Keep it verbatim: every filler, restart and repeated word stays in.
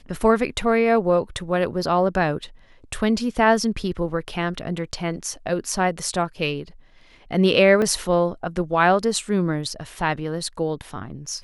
Before Victoria awoke to what it was all about, twenty thousand people were camped under tents outside the stockade, and the air was full of the wildest rumors of fabulous gold finds.